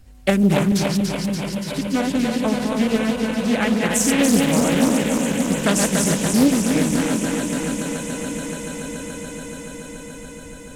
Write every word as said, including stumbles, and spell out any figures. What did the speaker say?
ändert. Gibt natürlich auch Dinge, die einen erzählen wollen, dass diese Jugendlichen